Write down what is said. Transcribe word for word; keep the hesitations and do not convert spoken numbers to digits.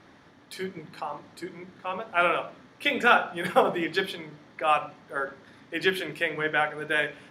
Tutankhamun, Tutankhamun? I don't know. King Tut, you know, the Egyptian god or Egyptian king way back in the day.